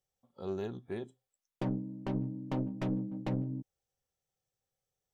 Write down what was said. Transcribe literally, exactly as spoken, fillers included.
a little bit.